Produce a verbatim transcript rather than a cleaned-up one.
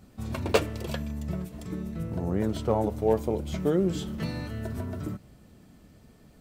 We'll reinstall the four Phillips screws.